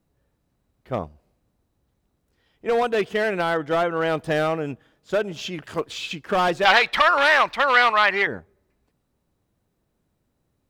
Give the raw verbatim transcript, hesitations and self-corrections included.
come. You know, one day Karen and I were driving around town, and suddenly she she cries out, "Hey, turn around, turn around right here."